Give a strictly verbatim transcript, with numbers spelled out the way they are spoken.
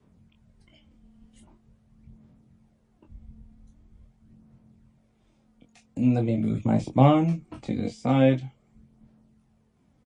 And let me move my spawn to this side.